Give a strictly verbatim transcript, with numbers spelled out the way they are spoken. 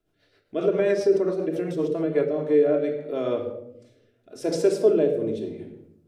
मतलब मैं इससे थोड़ा सा डिफरेंट सोचता हूँ, मैं कहता हूँ कि यार एक सक्सेसफुल लाइफ होनी चाहिए।